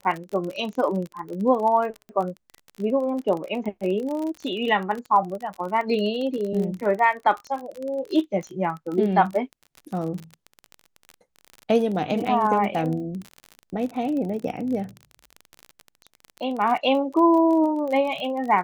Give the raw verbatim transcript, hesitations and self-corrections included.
phản kiểu em sợ mình phản ứng ngược thôi. Còn ví dụ như kiểu em thấy chị đi làm văn phòng với cả có gia đình ấy thì ừ. thời gian tập chắc cũng ít nhỉ chị nhỉ, kiểu đi ừ. tập ấy. Ừ. Ê nhưng mà em Thế ăn là trong tầm em... mấy tháng thì nó giảm chưa? Em mà em cứ đây em giảm